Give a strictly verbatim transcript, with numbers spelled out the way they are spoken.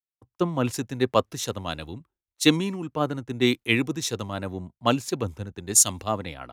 മൊത്തം മത്സ്യത്തിന്റെ പത്ത് ശതമാനവും ചെമ്മീൻ ഉൽപ്പാദനത്തിന്റെ എഴുപത് ശതമാനവും മത്സ്യബന്ധനത്തിന്റെ സംഭാവനയാണ്.